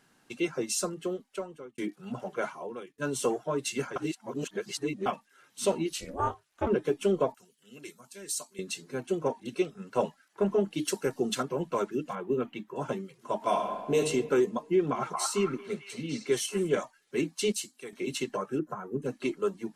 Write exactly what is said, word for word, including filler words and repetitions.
自己係心中裝載住五項嘅考慮因素，開始係啲考嘅思考。索爾茨話：今日嘅中國同五年或者係十年前嘅中國已經唔同。剛剛結束嘅共產黨代表大會嘅結果係明確㗎。呢一次對於馬克思列寧主義嘅宣揚，比之前嘅幾次代表大會嘅結論要